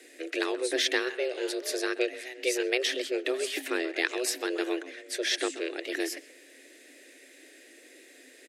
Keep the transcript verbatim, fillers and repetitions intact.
Und Glaube bestärken, um sozusagen diesen menschlichen Durchfall der Auswanderung zu stoppen und ihre